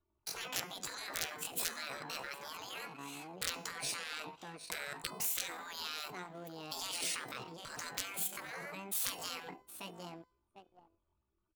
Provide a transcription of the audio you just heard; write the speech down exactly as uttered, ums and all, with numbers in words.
obsahuje, obsahuje, podobenstvo, sedem, sedem, sedem.